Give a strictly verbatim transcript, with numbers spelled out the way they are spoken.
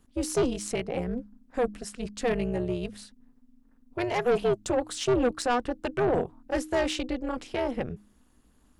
"You see," said Em, hopelessly turning the leaves, "whenever he talks she looks out at the door, as though she did not hear him."